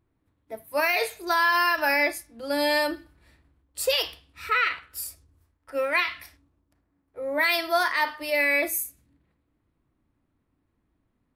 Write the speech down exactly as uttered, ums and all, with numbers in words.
The first flowers bloom. Chick hatch. Crack. Rainbow appears.